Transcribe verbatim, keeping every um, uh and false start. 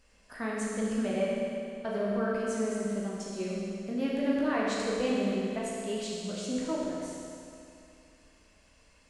Crimes have been committed, other work has arisen for them to do, and they have been obliged to abandon an investigation which seemed hopeless.